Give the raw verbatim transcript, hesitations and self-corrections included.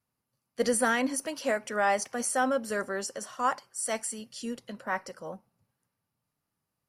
The design has been characterized by some observers as hot, sexy, cute, and practical.